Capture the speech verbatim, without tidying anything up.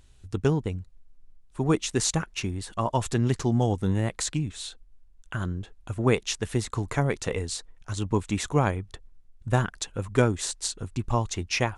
the building, for which the statues are often little more than an excuse, and of which the physical character is, as above described, that of ghosts of departed chefs.